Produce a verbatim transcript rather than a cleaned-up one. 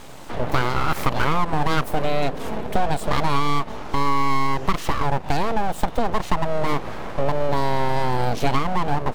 نتاع العام وراسل كانش معناها برشا أوروبيان وسرتو برشا من من جيراننا اللي هم